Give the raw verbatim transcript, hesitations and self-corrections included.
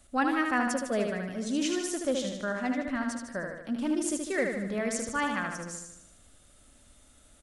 One half ounce of flavoring is usually sufficient for one hundred pounds of curd and can be secured from dairy supply houses.